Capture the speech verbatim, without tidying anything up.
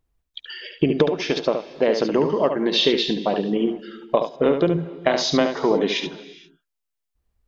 In Dorchester, there is a local organization by the name of Urban Asthma Coalition.